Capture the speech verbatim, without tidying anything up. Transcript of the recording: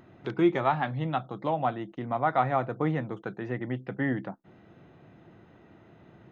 kõige vähem hinnatud loomaliiki ilma väga heade põhjendusteta isegi mitte püüda.